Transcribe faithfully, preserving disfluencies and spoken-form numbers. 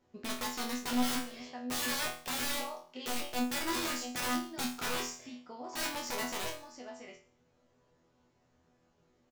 implicaciones económicas también, pero que en términos prácticos, ¿cómo se va a hacer esto? ¿Cómo se va a hacer esto?